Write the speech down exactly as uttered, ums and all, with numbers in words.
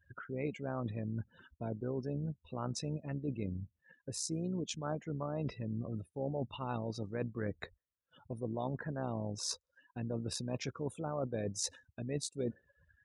create round him, by building, planting, and digging, a scene which might remind him of the formal piles of red brick, of the long canals, and of the symmetrical flower beds amidst which